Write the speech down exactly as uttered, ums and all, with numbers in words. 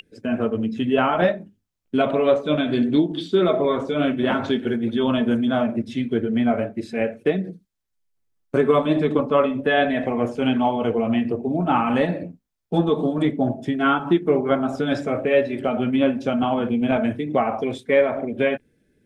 assistenza domiciliare, l'approvazione del D U P S, l'approvazione del bilancio di previsione duemilaventicinque duemilaventisette, regolamento dei controlli interni e approvazione del nuovo regolamento comunale, fondo comuni confinati, programmazione strategica duemiladiciannove duemilaventiquattro, scheda progetti